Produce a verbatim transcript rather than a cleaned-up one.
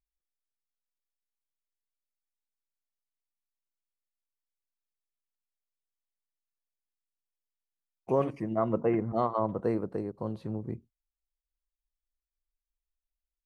कौन सी, नाम बताइए। हाँ हाँ, बताइए बताइए कौन सी मूवी।